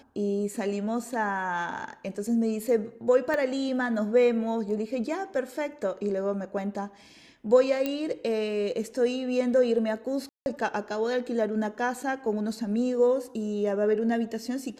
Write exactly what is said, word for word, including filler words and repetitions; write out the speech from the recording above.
y salimos a... Entonces me dice, voy para Lima, nos vemos. Yo le dije, ya, perfecto. Y luego me cuenta, voy a ir, eh, estoy viendo irme a Cusco, acabo de alquilar una casa con unos amigos y va a haber una habitación si